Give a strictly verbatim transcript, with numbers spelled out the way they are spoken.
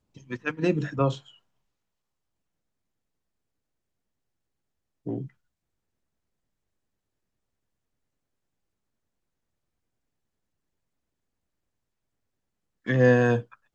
كانت بتعمل ايه بال حداشر؟ قول. آه